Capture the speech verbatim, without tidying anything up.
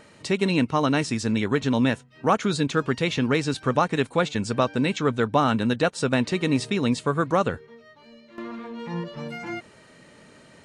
Tigone and Polynices in the original myth, Rotreu's interpretation raises provocative questions about the nature of their bond and the depths of Antigone's feelings for her brother.